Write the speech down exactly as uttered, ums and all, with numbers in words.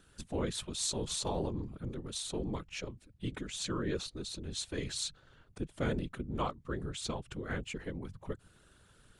His voice was so solemn, and there was so much of eager seriousness in his face, that Fanny could not bring herself to answer him with quick,